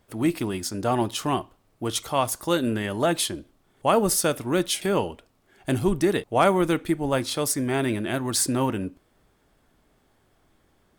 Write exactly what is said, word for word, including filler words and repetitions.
WikiLeaks and Donald Trump, which cost Clinton the election? Why was Seth Rich killed? And who did it? Why were there people like Chelsea Manning and Edward Snowden?